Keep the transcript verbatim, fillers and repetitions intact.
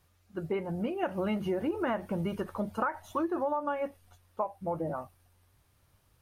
Der binne mear lingeriemerken dy't it kontrakt slute wolle mei it topmodel.